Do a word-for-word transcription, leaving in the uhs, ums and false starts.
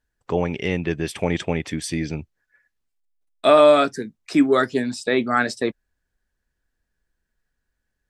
going into this twenty twenty-two season? Uh, to keep working, stay grinding, stay